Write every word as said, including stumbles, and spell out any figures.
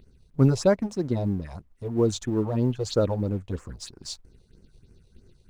When the seconds again met, it was to arrange a settlement of differences.